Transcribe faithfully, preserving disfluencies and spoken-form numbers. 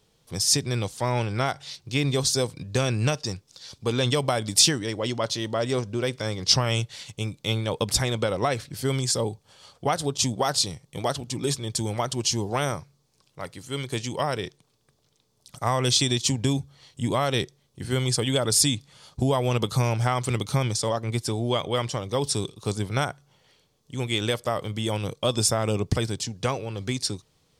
and sitting in the phone and not getting yourself done nothing, but letting your body deteriorate while you watch everybody else do their thing and train and, and you know, obtain a better life. You feel me? So watch what you watching and watch what you listening to and watch what you around. Like, you feel me? Because you are that. All that shit that you do, you are that. You feel me? So you got to see who I want to become, how I'm finna become it, so I can get to who I, where I'm trying to go to. Because if not, you're going to get left out and be on the other side of the place that you don't want to be to.